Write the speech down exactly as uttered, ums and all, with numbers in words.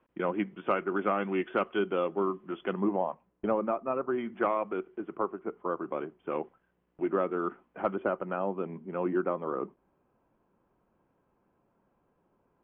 you know, he decided to resign. We accepted. Uh, we're just going to move on. You know, not not every job is, is a perfect fit for everybody. So we'd rather have this happen now than, you know, a year down the road.